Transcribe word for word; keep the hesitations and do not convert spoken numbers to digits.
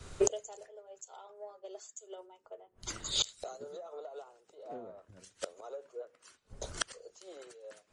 تلعلو يتقامو قلخت لو ما يكون يعني أغلى لا أنتي مالت تي